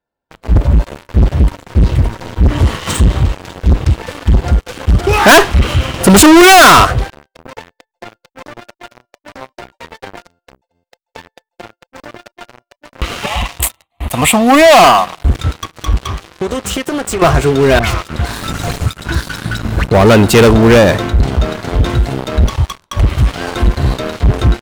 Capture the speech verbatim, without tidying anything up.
哎，怎么是乌鸦啊？怎么是乌鸦啊？我都贴这么近了，还是无人啊？完了，你接了个无人。